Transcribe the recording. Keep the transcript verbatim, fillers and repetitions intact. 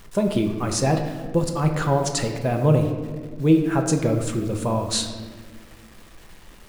"Thank you," I said, "but I can't take their money." We had to go through the farce.